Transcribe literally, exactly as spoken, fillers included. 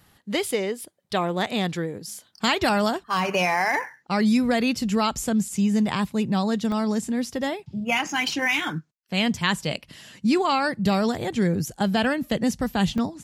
This is Darla Andrews. Hi, Darla. Hi there. Are you ready to drop some seasoned athlete knowledge on our listeners today? Yes, I sure am. Fantastic. You are Darla Andrews, a veteran fitness professional